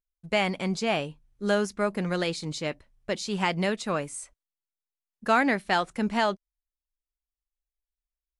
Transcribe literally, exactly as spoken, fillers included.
Ben and Jay, Lo's broken relationship, but she had no choice. Garner felt compelled